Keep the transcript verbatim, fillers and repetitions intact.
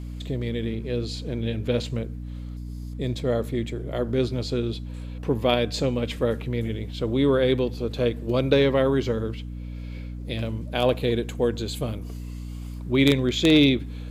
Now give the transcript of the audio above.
community is an investment into our future. Our businesses provide so much for our community. So we were able to take one day of our reserves and allocate it towards this fund. We didn't receive